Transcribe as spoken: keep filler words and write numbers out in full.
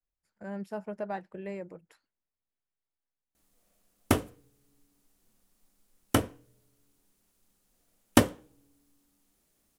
انا مسافرة تبع الكلية برضو.